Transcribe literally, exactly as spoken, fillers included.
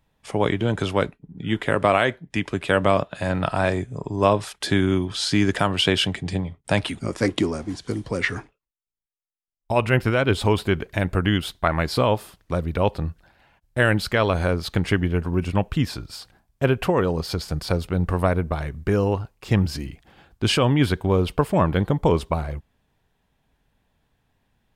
for what you're doing, because what you care about, I deeply care about, and I love to see the conversation continue. Thank you. Oh, thank you, Levi. It's been a pleasure. I'll Drink to That is hosted and produced by myself, Levi Dalton. Aaron Scala has contributed original pieces. Editorial assistance has been provided by Bill Kimsey. The show music was performed and composed by